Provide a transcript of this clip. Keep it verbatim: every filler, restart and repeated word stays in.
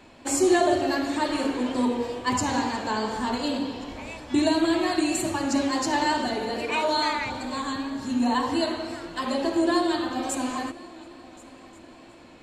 sudah berkenan hadir untuk acara Natal hari ini. Bila mana di sepanjang acara, baik dari awal, pertengahan hingga akhir, ada kekurangan atau kesalahan